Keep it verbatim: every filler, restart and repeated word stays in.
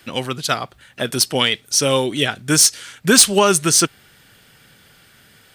over the top at this point. So yeah, this this was the